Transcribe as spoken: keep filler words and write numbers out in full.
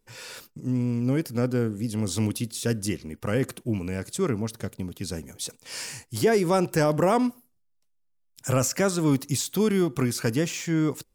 Но это надо, видимо, замутить отдельный проект «Умные актеры», может, как-нибудь и займемся. Я, Иван Теобрам, рассказывают историю, происходящую в